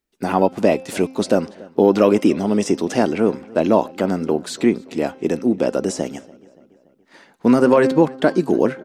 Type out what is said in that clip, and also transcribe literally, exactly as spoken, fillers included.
när han var på väg till frukosten och dragit in honom i sitt hotellrum där lakanen låg skrynkliga i den obäddade sängen. Hon hade varit borta igår